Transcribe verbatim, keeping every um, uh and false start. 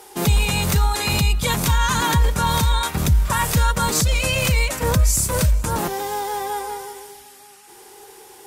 میدونی که قلبم هر جا باشی دوست داره.